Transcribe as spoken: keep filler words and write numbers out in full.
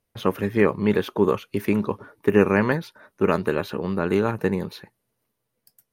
Les ofreció mil escudos y cinco trirremes durante la Segunda Liga Ateniense.